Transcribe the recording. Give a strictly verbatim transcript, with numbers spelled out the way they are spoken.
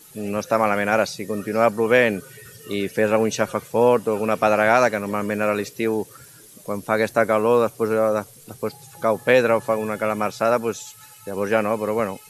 no està malament ara. Si continua plovent i fes algun xàfec fort o alguna pedregada, que normalment ara a l'estiu, quan fa aquesta calor, després, després cau pedra o fa una calamarsada, doncs llavors ja no, però bueno,